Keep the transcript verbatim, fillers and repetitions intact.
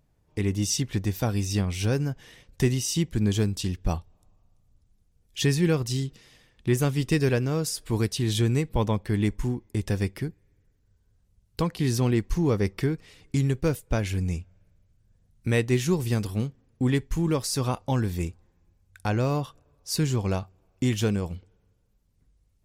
Et les disciples des pharisiens jeûnent, tes disciples ne jeûnent-ils pas ? Jésus leur dit, les invités de la noce pourraient-ils jeûner pendant que l'époux est avec eux ? Tant qu'ils ont l'époux avec eux, ils ne peuvent pas jeûner. Mais des jours viendront où l'époux leur sera enlevé. Alors, ce jour-là, ils jeûneront.